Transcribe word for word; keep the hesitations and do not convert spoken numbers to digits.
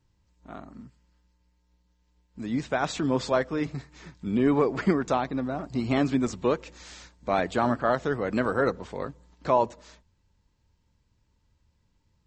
Um, the youth pastor most likely knew what we were talking about. He hands me this book by John MacArthur, who I'd never heard of before, called